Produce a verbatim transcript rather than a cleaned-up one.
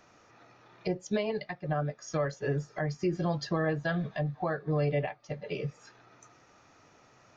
Its main economic sources are seasonal tourism and port-related activities.